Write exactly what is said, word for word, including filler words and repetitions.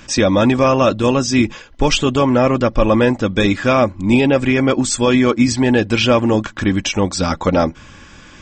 Manivala dolazi pošto Dom naroda parlamenta B i H nije na vrijeme usvojio izmjene državnog krivičnog zakona.